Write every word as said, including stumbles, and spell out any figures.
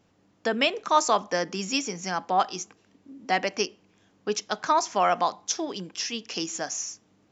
The main cause of the disease in Singapore is diabetes which accounts for about two in three cases